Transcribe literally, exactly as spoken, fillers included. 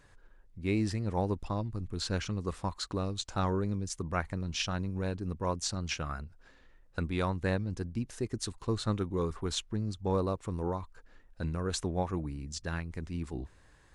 Gazing at all the pomp and procession of the foxgloves towering amidst the bracken and shining red in the broad sunshine, and beyond them into deep thickets of close undergrowth where springs boil up from the rock and nourish the water weeds, dank and evil.